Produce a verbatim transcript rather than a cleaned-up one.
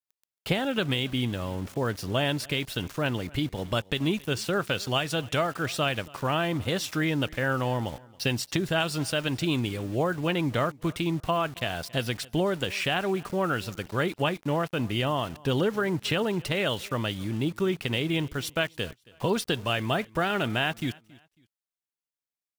Canada may be known for its landscapes and friendly people, but beneath the surface lies a darker side of crime, history, and the paranormal. Since two thousand seventeen, the award-winning Dark Poutine podcast has explored the shadowy corners of the Great White North and beyond, delivering chilling tales from a uniquely Canadian perspective. Hosted by Mike Brown and Matthew